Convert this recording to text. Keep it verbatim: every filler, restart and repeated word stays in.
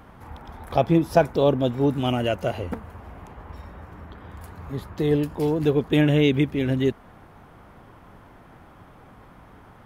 काफ़ी सख्त और मजबूत माना जाता है। इस तेल को देखो, पेड़ है, ये भी पेड़ है,